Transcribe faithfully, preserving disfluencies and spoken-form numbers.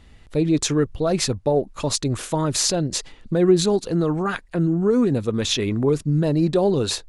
Failure to replace a bolt costing five cents may result in the rack and ruin of a machine worth many dollars.